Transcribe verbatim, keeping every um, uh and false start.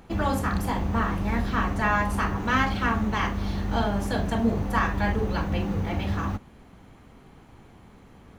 โปรสามแสนบาทเนี่ยค่ะจะสามารถทำแบบเอ่อเสริมจมูกจากกระดูกหลังใบหูได้ไหมคะ